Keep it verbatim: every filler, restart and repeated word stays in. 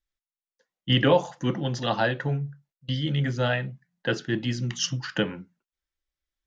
Jedoch wird unsere Haltung diejenige sein, dass wir diesem zustimmen.